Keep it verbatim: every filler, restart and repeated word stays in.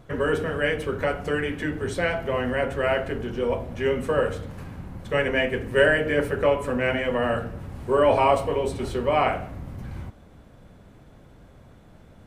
Reimbursement rates were cut thirty-two percent going retroactive to June first. It's going to make it very difficult for many of our rural hospitals to survive.